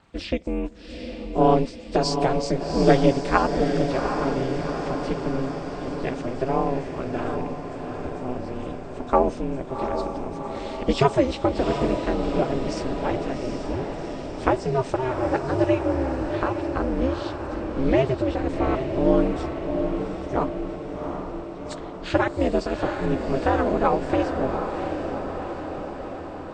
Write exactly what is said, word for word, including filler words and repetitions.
schicken und das Ganze, oder hier die Karten, könnt ihr auch alle verticken, einfach hier drauf und dann quasi verkaufen, dann könnt ihr alles verkaufen. Ich hoffe, ich konnte euch mit dem kleinen Video ein bisschen weiterhelfen. Falls ihr noch Fragen oder Anregungen habt an mich, meldet euch einfach und ja, schreibt mir das einfach in die Kommentare oder auf Facebook.